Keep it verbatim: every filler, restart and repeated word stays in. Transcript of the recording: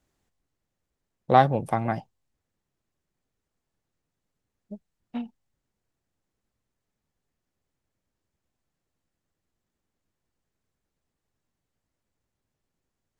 เล่าให้ผมฟังหน่อย